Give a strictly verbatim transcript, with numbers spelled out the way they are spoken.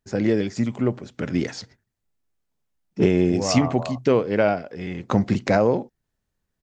salía del círculo, pues perdías. Eh, sí, un Wow. poquito era eh, complicado,